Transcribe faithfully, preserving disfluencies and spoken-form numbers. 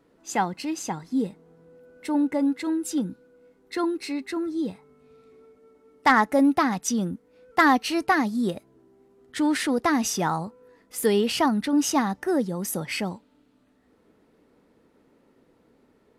小枝小叶，中根中茎，中枝中叶，大根大茎，大枝大叶，株数大小，随上中下各有所受。